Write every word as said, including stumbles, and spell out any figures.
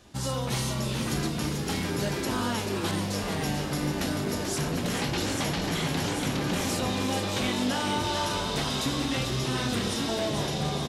So much enough to make parents fall.